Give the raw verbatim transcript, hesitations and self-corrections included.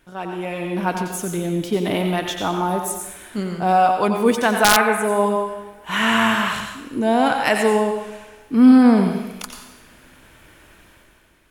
Parallelen hatte zu dem T N A-Match damals. Hm. Äh, und wo ich dann sage so, ah, ne, also, mh,